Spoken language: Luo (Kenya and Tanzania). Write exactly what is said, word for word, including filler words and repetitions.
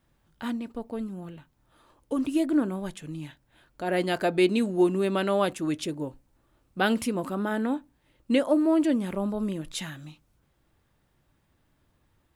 An ne pok onyuola. Ondiegno nowacho niya, kara nyaka bed ni wuonu ema nowacho wechego. Bang' timo kamano, ne omonjo nyarombo mi ochame.